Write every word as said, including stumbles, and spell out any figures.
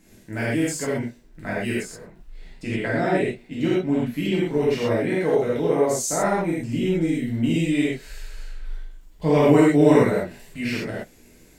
На детском, на детском телеканале идет мультфильм про человека, у которого самый длинный в мире половой орган, пишет